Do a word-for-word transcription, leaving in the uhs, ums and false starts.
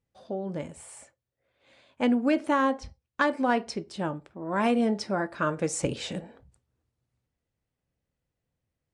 wholeness. And with that, I'd like to jump right into our conversation.